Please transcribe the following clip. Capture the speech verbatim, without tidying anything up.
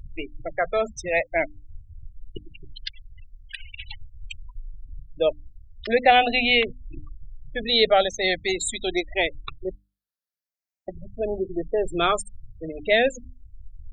B soixante-quatorze tiret un. Donc, le calendrier publié par le C E P suite au décret disponible depuis le seize mars deux mille quinze